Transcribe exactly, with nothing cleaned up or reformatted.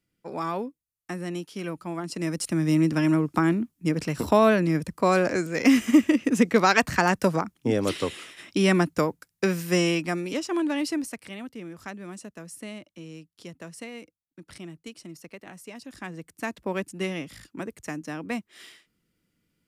וואו, אז אני כאילו, כמובן שאני אוהבת שאתם מביאים לי דברים לאולפן, אני אוהבת לאכול, אני אוהבת הכל, זה כבר התחלה טובה. יהיה מתוק. יהיה מתוק, וגם יש המון דברים שמסקרנים אותי, במיוחד במה שאתה עושה, כי אתה עושה, מבחינתי, כשאני מסתכלת על העשייה שלך, זה קצת פורץ דרך. מה זה קצת? זה הרבה.